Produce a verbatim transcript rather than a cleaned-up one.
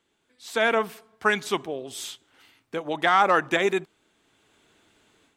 set of principles that will guide our day-to-day